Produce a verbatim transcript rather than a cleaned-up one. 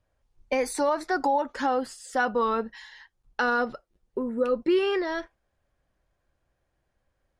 It serves the Gold Coast suburb of Robina.